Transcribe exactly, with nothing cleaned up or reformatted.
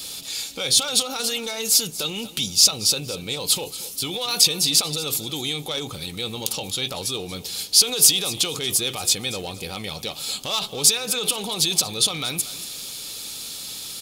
对，虽然说它是应该是等比上升的没有错，只不过它前期上升的幅度，因为怪物可能也没有那么痛，所以导致我们升个几等就可以直接把前面的王给它秒掉。好了，我现在这个状况其实长得算蛮。